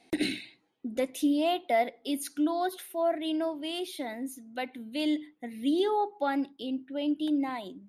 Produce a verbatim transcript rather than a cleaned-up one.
The theatre is closed for renovations but will reopen in twenty nine.